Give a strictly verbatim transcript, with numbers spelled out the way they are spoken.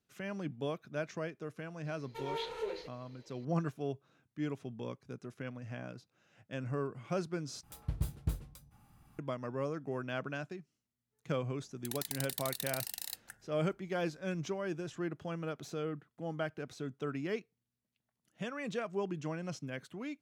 family book. That's right. Their family has a book. Um, it's a wonderful, beautiful book that their family has. And her husband's by my brother, Gordon Abernathy, co-host of the What's in Your Head podcast. So I hope you guys enjoy this redeployment episode. Going back to episode thirty-eight. Henry and Jeff will be joining us next week.